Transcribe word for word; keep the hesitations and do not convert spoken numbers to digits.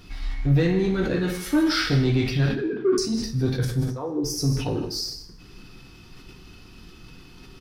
Wenn jemand eine vollständige Kernbildung zieht, wird er vom Saulus zum Paulus.